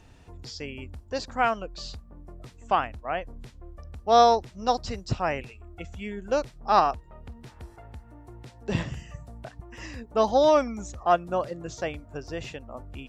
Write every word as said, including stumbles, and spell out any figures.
See, this crown looks fine, right? Well, not entirely. If you look up, the horns are not in the same position on each